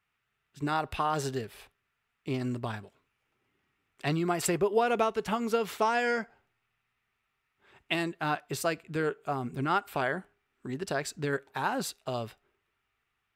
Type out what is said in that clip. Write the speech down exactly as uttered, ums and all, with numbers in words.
It's not a positive in the Bible. And you might say, but what about the tongues of fire? And uh, it's like they're um, they're not fire. Read the text. They're as of